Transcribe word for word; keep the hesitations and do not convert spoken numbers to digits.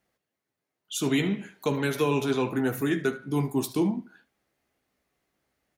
Sovint, com més dolç és el primer fruit d'un costum,